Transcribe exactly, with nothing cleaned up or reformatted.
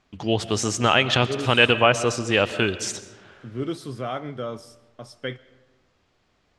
groß bist. Das ist eine Eigenschaft, würdest, von der du weißt, dass du sie erfüllst. Würdest du sagen, dass Aspekt